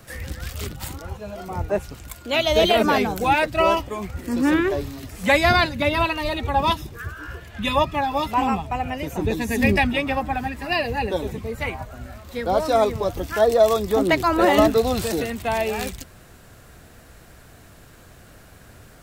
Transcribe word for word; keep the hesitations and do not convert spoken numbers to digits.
Dele, dele, hermano. Cuatro. Ya lleva, ya lleva la Nayeli para vos. Llevó para vos, para, mamá. Para la Melissa. sesenta y seis también llevó para la Melissa. Dale, dale, sesenta y seis. Gracias al cuatro K y a don Johnny. Hablando dulce. sesenta y